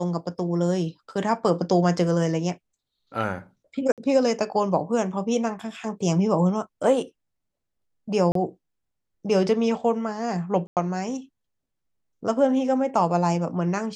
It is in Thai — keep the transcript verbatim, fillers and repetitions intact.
รงกับประตูเลยคือถ้าเปิดประตูมาเจอเลยอะไรเงี้ยอ่าพี่พี่ก็เลยตะโกนบอกเพื่อนเพราะพี่นั่งข้างๆเตียงพี่บอกเพื่อนว่าเอ้ยเดี๋ยวเดี๋ยวจะมีคนมาหลบก่อนไหมแล้วเพื่อนพี่ก็ไม่ตอบอะไรแบบเหมือนนั่ง